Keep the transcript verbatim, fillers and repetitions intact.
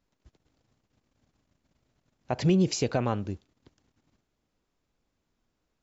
Отмени все команды.